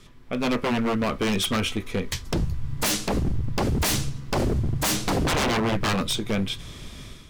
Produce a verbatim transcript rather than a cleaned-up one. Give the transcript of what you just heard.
And then depending where it might be, it's mostly kick. So I'll rebalance again.